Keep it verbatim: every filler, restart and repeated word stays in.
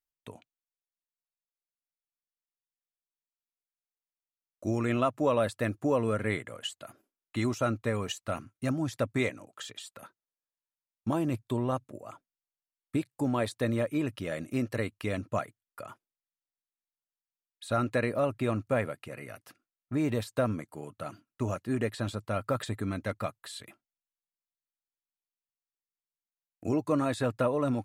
vittu. Kuulin lapualaisten puolueriidoista, kiusanteoista ja muista pienuuksista. Mainittu Lapua, pikkumaisten ja ilkiäin intriikkien paikka. Santeri Alkion päiväkirjat, viides tammikuuta tuhatyhdeksänsataakaksikymmentäkaksi. Ulkonaiselta olemukselta